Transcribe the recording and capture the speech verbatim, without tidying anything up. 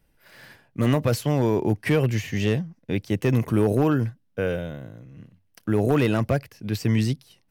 Maintenant, passons au, au cœur du sujet, euh, qui était donc le rôle, euh, le rôle et l'impact de ces musiques